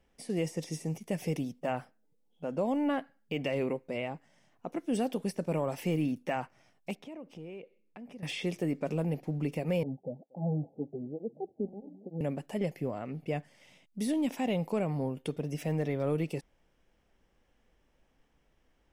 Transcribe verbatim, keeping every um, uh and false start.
Penso di essersi sentita ferita da donna e da europea. Ha proprio usato questa parola, ferita. È chiaro che anche la scelta di parlarne pubblicamente ha un suo peso, e forse l'inizio di una battaglia più ampia. Bisogna fare ancora molto per difendere i valori che